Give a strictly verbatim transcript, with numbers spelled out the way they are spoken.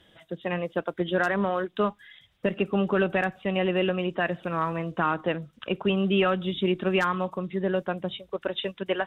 la situazione ha iniziato a peggiorare molto, perché comunque le operazioni a livello militare sono aumentate e quindi oggi ci ritroviamo con più dell'ottantacinque per cento della